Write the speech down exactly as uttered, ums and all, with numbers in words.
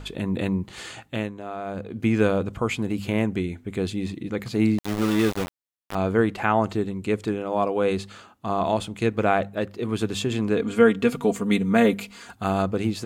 and and and uh, be the the person that he can be, because he's, like I say, he really is a uh, very talented and gifted in a lot of ways. Uh, awesome kid, but I, I it was a decision that was very difficult for me to make. Uh, but he's